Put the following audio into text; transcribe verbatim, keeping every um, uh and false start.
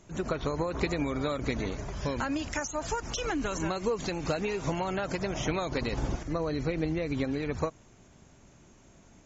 تو کثافات کردیم مردار کردیم. امی کثافات کی مندازه؟ ما گفتیم کامی خما نکردیم شما کردید. ما وظیفه ملی که جنگلی رو